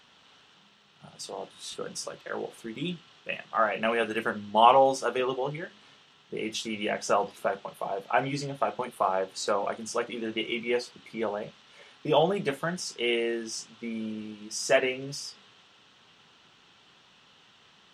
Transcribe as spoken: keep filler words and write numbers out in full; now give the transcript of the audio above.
Uh, so I'll just go ahead and select Airwolf three D. Bam. All right, now we have the different models available here. The H D, the X L, the five point five. I'm using a five point five, so I can select either the A B S or the P L A. The only difference is the settings